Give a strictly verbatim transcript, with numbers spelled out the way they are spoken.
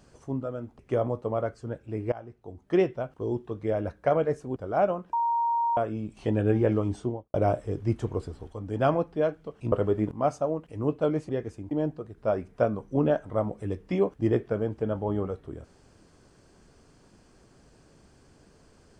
fundamental que vamos a tomar acciones legales concretas, producto que a las cámaras se instalaron y generarían los insumos para eh, dicho proceso. Condenamos este acto y repetir más aún en un establecimiento que ese incremento que está dictando un ramo electivo directamente en apoyo a los estudiantes.